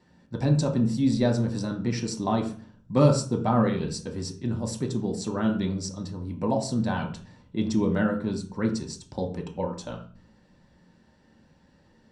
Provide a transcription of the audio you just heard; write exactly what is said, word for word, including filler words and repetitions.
The pent-up enthusiasm of his ambitious life burst the barriers of his inhospitable surroundings until he blossomed out into America's greatest pulpit orator.